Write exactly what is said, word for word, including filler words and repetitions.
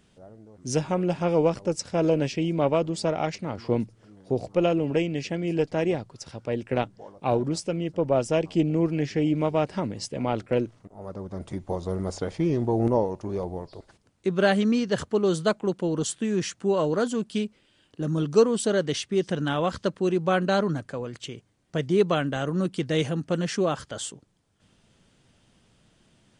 زه هم له هغه وخت څخه له نشهیي موادو سره آشنا شوم، خو خپله لومړی نشه مې له تریاکو څخه پیل کړه او وروسته مې په بازار کې نور نشهیي مواد هم استعمال کړل. آمده بودم توی بازار مصرفی با اونا روی آوردم. ابراهیمي د خپلو زده کړو په وروستیو شپو او ورځو کې له ملګرو سره د شپې تر ناوخته پورې بانډارونه کول چې په دې بانډارونو کې دی هم په نشو اخته سو.